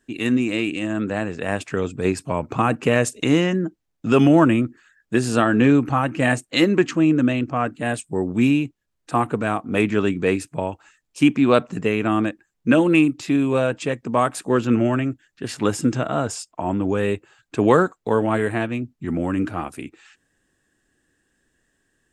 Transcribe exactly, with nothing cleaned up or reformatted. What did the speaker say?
In the A M, that is Astros Baseball Podcast. In the morning, this is our new podcast in between the main podcast where we talk about Major League Baseball, keep you up to date on it. No need to uh, check the box scores in the morning. Just listen to us on the way to work or while you're having your morning coffee.